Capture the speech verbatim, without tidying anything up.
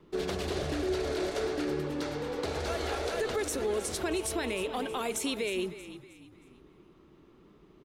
The Brit Awards twenty twenty on I T V.